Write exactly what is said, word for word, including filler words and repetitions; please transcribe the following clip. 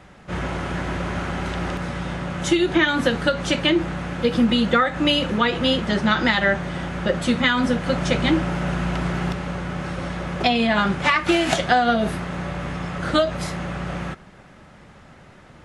Two pounds of cooked chicken. It can be dark meat, white meat, does not matter, but two pounds of cooked chicken. A um, package of cooked